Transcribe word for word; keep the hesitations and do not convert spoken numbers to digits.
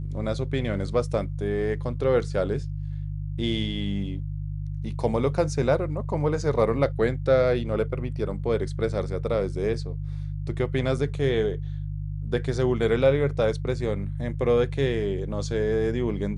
unas opiniones bastante controversiales y, y cómo lo cancelaron, ¿no? Cómo le cerraron la cuenta y no le permitieron poder expresarse a través de eso. ¿Tú qué opinas de que, de que se vulnere la libertad de expresión en pro de que no se divulguen